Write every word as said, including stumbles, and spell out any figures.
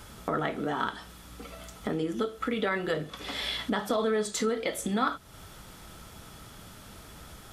or like that. And these look pretty darn good. That's all there is to it. It's not